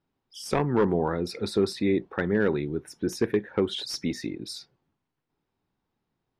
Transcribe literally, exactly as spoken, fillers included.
Some remoras associate primarily with specific host species.